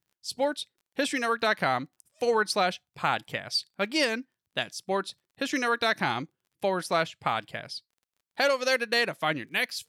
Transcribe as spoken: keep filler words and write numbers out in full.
sportshistorynetwork.com forward slash podcasts. Again, that's sportshistorynetwork.com forward slash podcasts. Head over there today to find your next